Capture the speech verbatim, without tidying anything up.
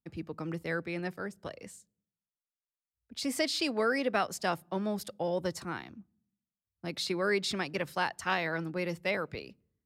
people come to therapy in the first place. But she said she worried about stuff almost all the time. Like she worried she might get a flat tire on the way to therapy.